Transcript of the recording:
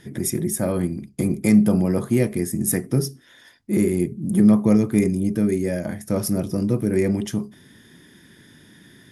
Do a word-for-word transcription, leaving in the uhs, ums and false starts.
especializado en, en entomología, que es insectos. Eh, yo me acuerdo que de niñito veía, esto va a sonar tonto, pero veía mucho